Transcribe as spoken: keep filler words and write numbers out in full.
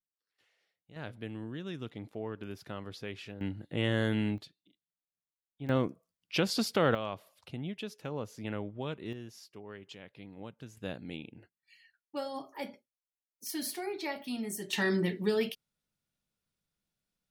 Yeah, I've been really looking forward to this conversation. And, you know, just to start off, can you just tell us, you know, what is storyjacking? What does that mean? Well, I, so storyjacking is a term that really